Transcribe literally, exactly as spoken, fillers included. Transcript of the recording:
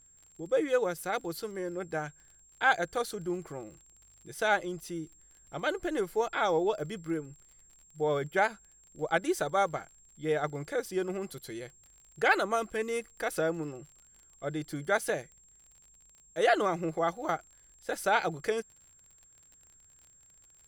Wɔbɛwie wɔ saa bosome no da a ɛtɔ so dunkron. Ne saa nti, aman mpanyimfo a wɔwɔ Abibirem bɔɔ dwa wɔ Addis Ababa yɛɛ agonkɛseyɛ no ho ntotoyɛ. Ghana manpanyin kasa mu no, ɔde to dwa sɛ, ɛyɛ no ahohoahoa sɛ saa agonkɛseyɛ